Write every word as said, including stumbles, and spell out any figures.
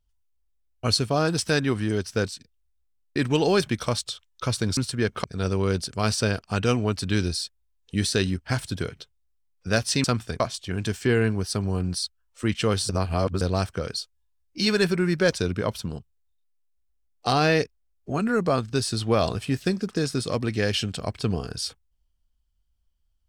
Oh, so if I understand your view, it's that it will always be cost costing. It seems to be a cost. In other words, if I say, I don't want to do this, you say you have to do it. That seems something cost. You're interfering with someone's free choices about how their life goes. Even if it would be better, it would be optimal. I wonder about this as well. If you think that there's this obligation to optimize,